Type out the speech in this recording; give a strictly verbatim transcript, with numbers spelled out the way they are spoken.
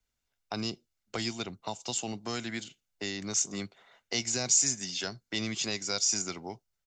Hani bayılırım. Hafta sonu böyle bir e, nasıl diyeyim egzersiz diyeceğim. Benim için egzersizdir bu.